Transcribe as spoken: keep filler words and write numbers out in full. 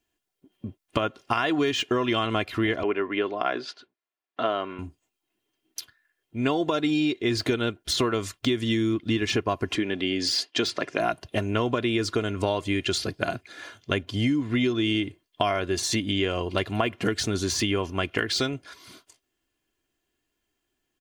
but I wish early on in my career I would have realized um, nobody is going to sort of give you leadership opportunities just like that. And nobody is going to involve you just like that. Like, you really are the C E O. Like, Mike Dirksen is the C E O of Mike Dirksen.